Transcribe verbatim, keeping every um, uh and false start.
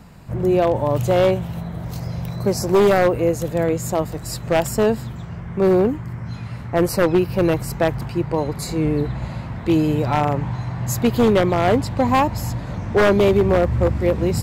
Leo all day. Of course, Leo is a very self-expressive moon, and so we can expect people to be um, speaking their minds, perhaps, or maybe more appropriately,